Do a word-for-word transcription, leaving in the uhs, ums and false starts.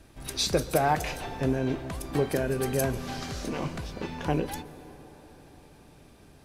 step back and then look at it again, you know, so kind of